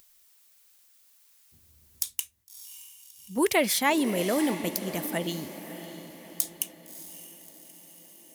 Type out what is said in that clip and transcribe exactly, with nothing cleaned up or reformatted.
Butar shayi mai launin baƙi da fari.